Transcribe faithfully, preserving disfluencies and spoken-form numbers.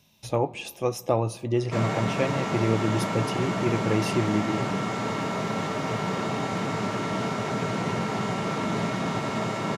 Сообщество стало свидетелем окончания периода деспотии и репрессий в Ливии.